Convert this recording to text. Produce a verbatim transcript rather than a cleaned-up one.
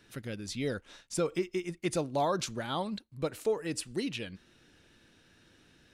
Africa this year. So it, it, it's a large round, but for its region,